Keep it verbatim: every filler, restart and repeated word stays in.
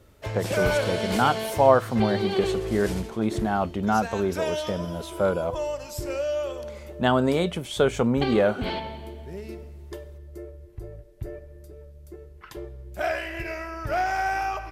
Picture was taken not far from where he disappeared, and police now do not believe it was him in this photo. Now, in the age of social media,